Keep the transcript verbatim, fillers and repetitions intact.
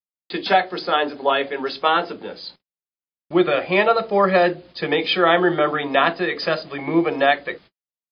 to check for signs of life and responsiveness. With a hand on the forehead to make sure I'm remembering not to excessively move a neck that